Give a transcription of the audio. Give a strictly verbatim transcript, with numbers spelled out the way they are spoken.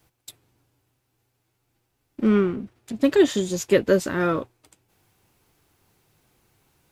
Hmm, I think I should just get this out.